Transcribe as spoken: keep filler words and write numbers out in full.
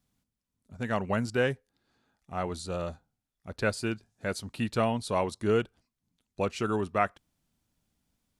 I think on Wednesday, I was uh, I tested, had some ketones, so I was good. Blood sugar was back